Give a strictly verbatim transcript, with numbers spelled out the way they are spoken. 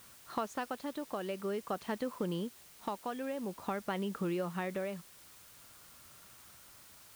সঁচা কথাটো ক'লেগৈ কথাটো শুনি সকলোৰে মুখৰ পানী ঘূৰি অহাৰ দৰে